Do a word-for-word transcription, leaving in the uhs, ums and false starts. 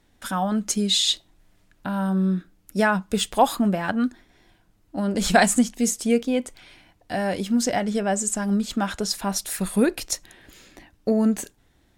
Frauentisch ähm, ja, besprochen werden. Und ich weiß nicht, wie es dir geht. Äh, ich muss ehrlicherweise sagen, mich macht das fast verrückt. Und